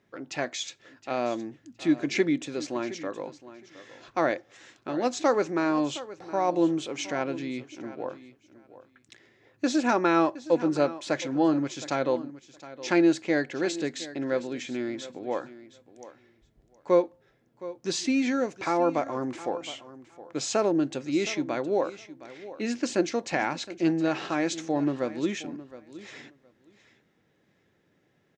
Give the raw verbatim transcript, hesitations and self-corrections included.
and text um, to contribute to this line struggle. All right, uh, let's start with Mao's problems of strategy and war. This is how Mao opens up section one, which is titled China's Characteristics in Revolutionary Civil War. Quote, the seizure of power by armed force, the settlement of the issue by war, is the central task in the highest form of revolution.